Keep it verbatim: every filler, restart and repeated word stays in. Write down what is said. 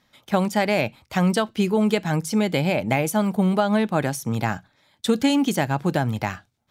경찰의 당적 비공개 방침에 대해 날선 공방을 벌였습니다. 조태인 기자가 보도합니다.